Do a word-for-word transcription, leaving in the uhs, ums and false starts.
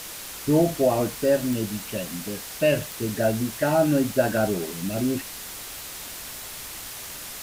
Dopo alterne vicende perse Gallicano e Zagarolo, ma riuscì